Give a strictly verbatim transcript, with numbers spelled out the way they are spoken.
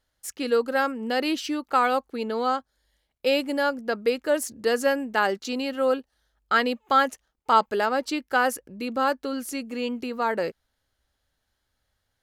पांच kilogram nourish you काळो quinoa, एक नग द बेकर्स डझन दालचिनी रोल आनी पांच पापलांवाची कास दिभा तुलसी ग्रीन टी वाडय.